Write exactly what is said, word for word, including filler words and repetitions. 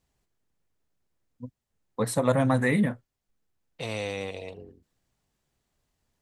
¿Puedes hablarme más de ella? Eh,